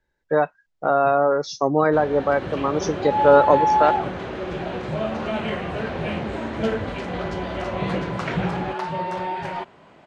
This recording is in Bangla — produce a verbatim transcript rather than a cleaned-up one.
একটা আহ সময় লাগে বা একটা মানসিক যে একটা অবস্থা।